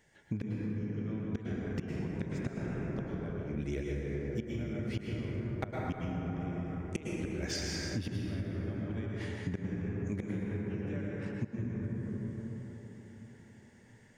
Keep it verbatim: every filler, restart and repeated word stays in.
De un Antiguo Testamento de la Biblia y me refiero a Esdras. Lleva el nombre de un gran líder.